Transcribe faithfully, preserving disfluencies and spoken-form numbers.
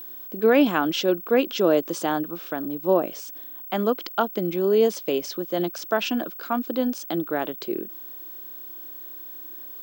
The greyhound showed great joy at the sound of a friendly voice, and looked up in Julia's face with an expression of confidence and gratitude.